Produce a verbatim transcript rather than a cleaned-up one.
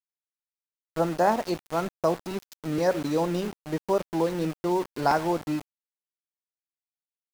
From there it runs southeast near Lioni before flowing into Lago di